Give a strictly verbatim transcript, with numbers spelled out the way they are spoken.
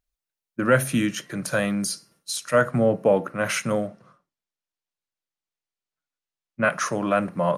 The refuge contains Strangmore Bog National Natural Landmark.